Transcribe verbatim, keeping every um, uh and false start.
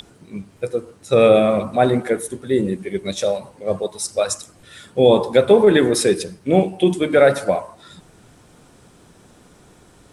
это маленькое отступление перед началом работы с кластером. Вот. Готовы ли вы с этим? Ну, тут выбирать вам.